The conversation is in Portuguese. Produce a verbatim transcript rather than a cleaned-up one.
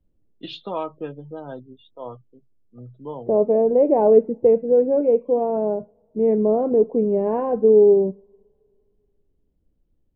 Stop, é verdade, stop. Muito bom. Stop era legal. Esses tempos eu joguei com a minha irmã, meu cunhado.